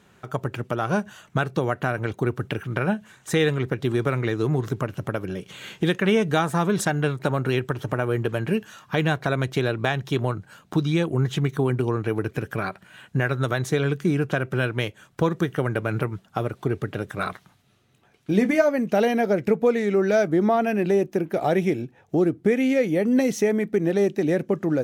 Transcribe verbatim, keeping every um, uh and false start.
ஆக்கப்பட்டிருப்பதாக மருத்துவ வட்டாரங்கள் குறிப்பிட்டிருக்கின்றன. சேதங்கள் பற்றிய விவரங்கள் எதுவும் உறுதிப்படுத்தப்படவில்லை. இதற்கிடையே காசாவில் சண்டை நிறுத்தம் ஒன்று ஏற்படுத்தப்பட வேண்டும் என்று ஐநா தலைமைச் செயலர் பான் கி மூன் புதிய உணர்ச்சிமிக்க வேண்டுகோள் ஒன்றை விடுத்திருக்கிறார். நடந்த வன் செயல்களுக்கு இரு தரப்பினருமே பொறுப்பேற்க வேண்டும் என்றும் அவர் குறிப்பிட்டிருக்கிறார். லிபியாவின் தலைநகர் ட்ரிபோலியில் உள்ள விமான நிலையத்திற்கு அருகில் ஒரு பெரிய எண்ணெய் சேமிப்பு நிலையத்தில் ஏற்பட்டுள்ள